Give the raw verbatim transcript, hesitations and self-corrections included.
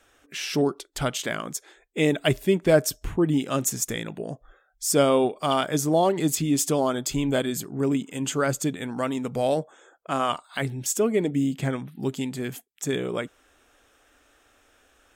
short touchdowns. And I think that's pretty unsustainable. So uh, as long as he is still on a team that is really interested in running the ball, uh, I'm still going to be kind of looking to, to like